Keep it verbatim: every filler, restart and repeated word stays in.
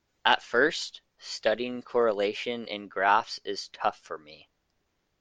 At first, studying correlation in graphs is tough for me.